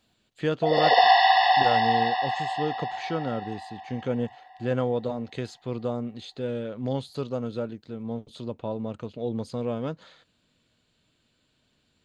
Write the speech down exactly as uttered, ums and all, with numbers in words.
Fiyat olarak yani Asus'la kapışıyor neredeyse. Çünkü hani Lenovo'dan, Casper'dan, işte Monster'dan, özellikle Monster'da pahalı markası olmasına rağmen